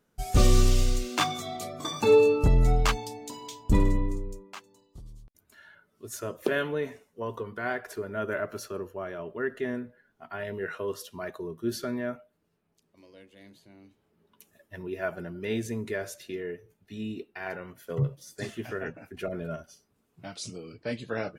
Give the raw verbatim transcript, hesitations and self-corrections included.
What's up, family? Welcome back to another episode of Why Y'all Working. I am your host, Michael Ogusanya. I'm Alert Jameson. And we have an amazing guest here, the Adam Phillips. Thank you for, for joining us. Absolutely. Thank you for having